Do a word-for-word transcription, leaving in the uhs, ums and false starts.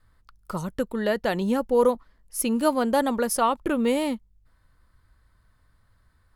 காட்டுக்குள்ள தனியா போறோம், சிங்கம் வந்தா நம்மள சாப்ட்ருமே.